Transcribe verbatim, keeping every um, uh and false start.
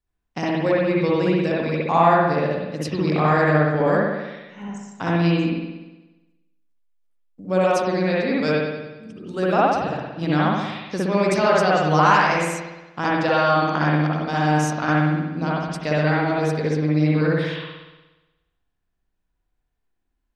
And when we believe that we are good, it's who we are at our core. Yes. I mean, what else are we going to do but live up to that, you know? Because when we tell ourselves lies, I'm dumb, I'm a mess, I'm not put together, I'm not as good as my neighbor,